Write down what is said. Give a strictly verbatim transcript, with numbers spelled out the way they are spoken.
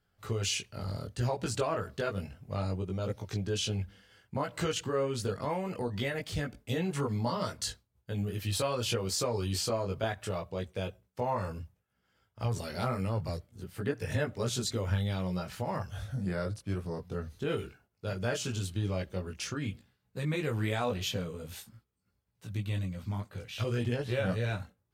Kush uh, to help his daughter, Devin, uh, with a medical condition. Mont Kush grows their own organic hemp in Vermont. And if you saw the show with Sully, you saw the backdrop, like that farm. I was like, I don't know about, forget the hemp. Let's just go hang out on that farm. Yeah, it's beautiful up there. Dude, that that should just be like a retreat. They made a reality show of the beginning of Mont Kush. Oh, they did? Yeah, yeah. yeah.